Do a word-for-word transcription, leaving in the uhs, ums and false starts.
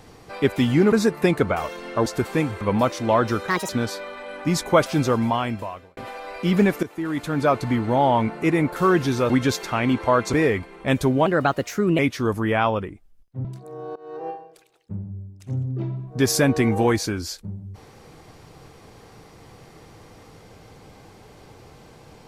If the universe to think about or was to think of a much larger consciousness, these questions are mind-boggling. Even if the theory turns out to be wrong, it encourages us we just tiny parts big and to wonder about the true nature of reality. Dissenting voices.